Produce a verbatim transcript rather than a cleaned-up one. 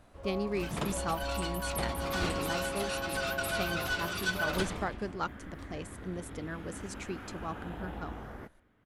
Danny Reeves himself came instead and made a nice little speech, saying that Cassie had always brought good luck to the place and this dinner was his treat to welcome her home.